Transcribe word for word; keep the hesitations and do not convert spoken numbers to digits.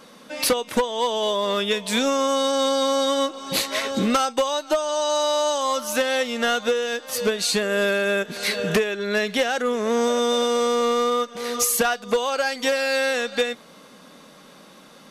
پای جون مبادا زینبت بشه دل نگرون صد بار اگه